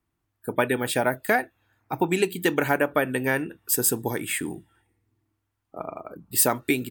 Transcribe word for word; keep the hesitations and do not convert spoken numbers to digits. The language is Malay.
kepada masyarakat apabila kita berhadapan dengan sesebuah isu. Uh, di samping